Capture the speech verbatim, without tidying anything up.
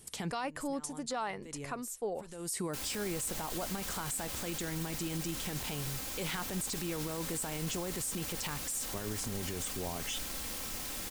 Guy called to the giant to come forth. For those who are curious about what my class I play during my D and D campaign, it happens to be a rogue as I enjoy the sneak attacks. I recently just watched